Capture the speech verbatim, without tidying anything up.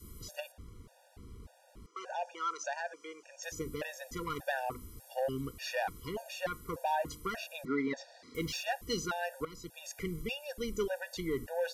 I'll be honest, I haven't been consistent with this until I found Home Chef. Home Chef provides fresh ingredients and chef-designed recipes conveniently delivered to your doorstep.